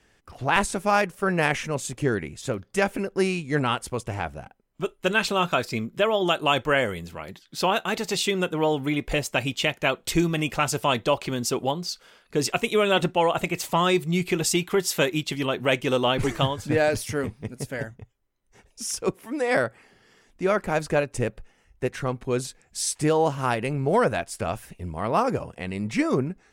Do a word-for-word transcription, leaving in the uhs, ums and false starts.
classified for national security. So definitely you're not supposed to have that. But the National Archives team, they're all like librarians, right? So I, I just assume that they're all really pissed that he checked out too many classified documents at once. Because I think you're allowed to borrow, I think it's five nuclear secrets for each of your like regular library cards. Yeah, it's true. That's fair. So from there, the archives got a tip that Trump was still hiding more of that stuff in Mar-a-Lago. And in June,